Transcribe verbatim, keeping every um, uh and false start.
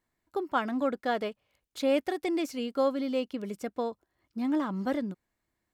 ക്കും പണം കൊടുക്കാതെ ക്ഷേത്രത്തിൻറെ ശ്രീകോവിലിലേക്ക് വിളിച്ചപ്പോ ഞങ്ങൾ അമ്പരന്നു.